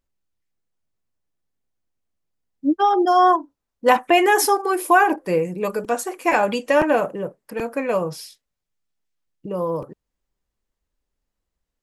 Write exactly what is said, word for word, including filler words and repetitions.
No, no, las penas son muy fuertes. Lo que pasa es que ahorita lo, lo- creo que los, lo-